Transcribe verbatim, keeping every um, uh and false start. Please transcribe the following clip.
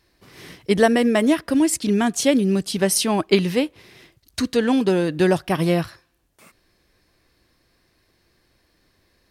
Et de la même manière, comment est-ce qu'ils maintiennent une motivation élevée tout au long de, de leur carrière ?